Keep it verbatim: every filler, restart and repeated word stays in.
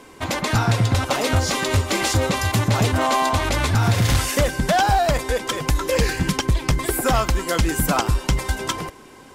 haina shirikisho, haina safi kabisa.